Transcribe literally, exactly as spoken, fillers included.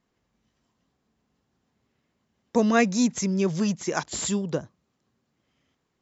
помогите мне выйти отсюда